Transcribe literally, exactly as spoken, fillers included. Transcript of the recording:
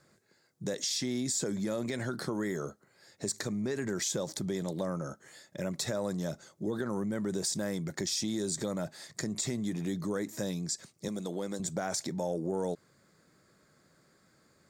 that she, so young in her career, has committed herself to being a learner. And I'm telling you, we're going to remember this name because she is going to continue to do great things in the women's basketball world.